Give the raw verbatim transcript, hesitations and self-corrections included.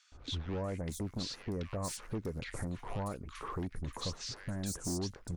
was why they did not see a dark figure that came quietly creeping across the sand towards them.